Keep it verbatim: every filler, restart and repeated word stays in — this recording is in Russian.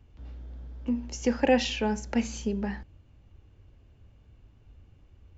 Все хорошо, спасибо.